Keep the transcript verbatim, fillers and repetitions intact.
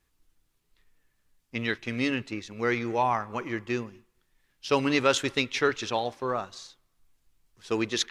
in your communities and where you are and what you're doing. So many of us, we think church is all for us. So we just